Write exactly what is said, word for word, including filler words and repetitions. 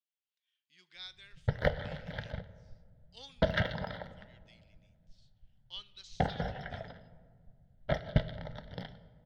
You gather for your daily needs. Only for your daily needs. On the Saturday,